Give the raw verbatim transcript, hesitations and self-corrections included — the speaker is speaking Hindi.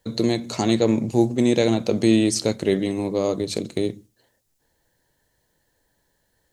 तुम्हें खाने का भूख भी नहीं रखना तब भी इसका क्रेविंग होगा आगे चल के।